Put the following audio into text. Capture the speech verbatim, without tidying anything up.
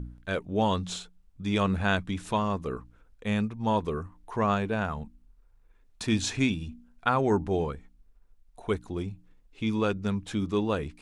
At once the unhappy father and mother cried out, "'Tis he, our boy!" Quickly he led them to the lake